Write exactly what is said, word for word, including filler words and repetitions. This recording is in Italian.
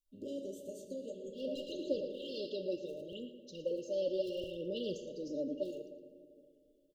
Data sta storia, ma che vuoi fare? Cioè della serie, ormai è stato sradicato.